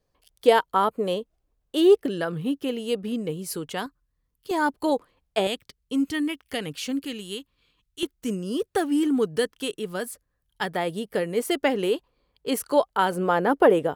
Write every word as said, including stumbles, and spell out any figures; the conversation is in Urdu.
کیا آپ نے ایک لمحے کے لیے بھی نہیں سوچا کہ آپ کو ایکٹ انٹرنیٹ کنکشن کے لیے اتنی طویل مدت کے عوض ادائیگی کرنے سے پہلے اس کو آزمانا پڑے گا؟